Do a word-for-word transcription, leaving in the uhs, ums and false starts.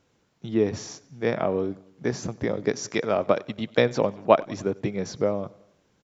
yes then I will that's something I'll get scared lah but it depends on what is the thing as well